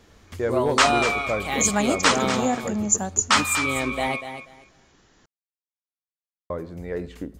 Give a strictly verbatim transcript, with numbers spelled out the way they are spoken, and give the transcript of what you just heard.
Звоните другие организации.